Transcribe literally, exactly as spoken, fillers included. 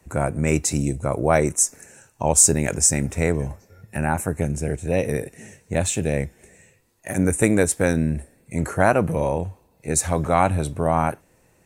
got Métis, you've got whites, all sitting at the same table, and Africans there today, yesterday. And the thing that's been incredible is how God has brought